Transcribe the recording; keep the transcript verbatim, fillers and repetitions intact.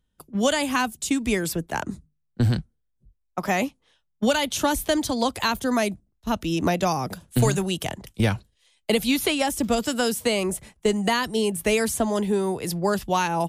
would I have two beers with them? Mm-hmm. Okay. Would I trust them to look after my puppy, my dog, for mm-hmm. the weekend? Yeah. And if you say yes to both of those things, then that means they are someone who is worthwhile